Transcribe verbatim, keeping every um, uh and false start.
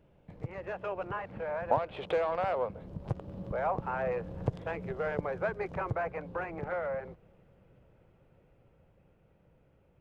Here just overnight, sir. Why don't you stay all night with me? Well, I thank you very much. Let me come back and bring her and